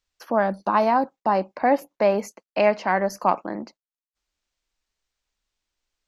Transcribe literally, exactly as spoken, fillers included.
for a buyout by Perth-based Air Charter Scotland.